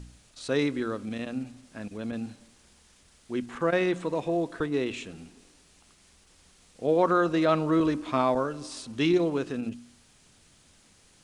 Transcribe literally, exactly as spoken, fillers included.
Savior of men and women, we pray for the whole creation. Order the unruly powers, deal with injustice,